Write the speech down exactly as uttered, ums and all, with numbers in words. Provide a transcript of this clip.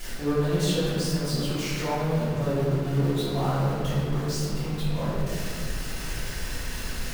There were many circumstances which strongly invited the Bureau's ally to embrace the king's party.